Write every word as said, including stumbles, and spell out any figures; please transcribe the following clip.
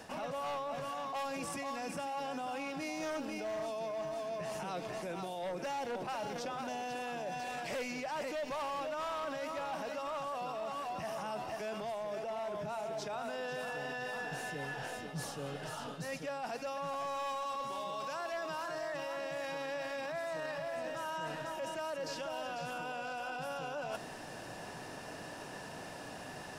آی سینه زن آی میاندا حق مادر پرچمه هیئت و بالا نگهدار حق مادر پرچمه نگهدار مادر منه من پسرشم